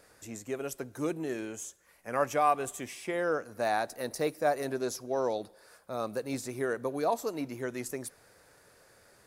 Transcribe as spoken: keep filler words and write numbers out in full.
He's given us the good news, and our job is to share that and take that into this world um, that needs to hear it. But we also need to hear these things.